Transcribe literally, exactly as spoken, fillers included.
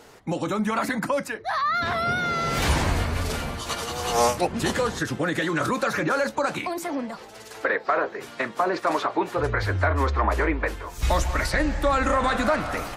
莫叫你hacen coche. Chicos, se supone que hay unas rutas geniales por aquí. Un segundo. Prepárate. En P A L estamos a punto de presentar nuestro mayor invento. Os presento al roboayudante.